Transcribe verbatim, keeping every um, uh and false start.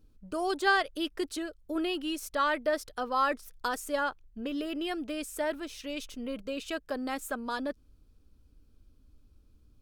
दो ज्हार इक च, उ'नें गी स्टारडस्ट अवार्ड्स आसेआ मिलेनियम दे सर्वश्रेश्ठ निर्देशक कन्नै सम्मानत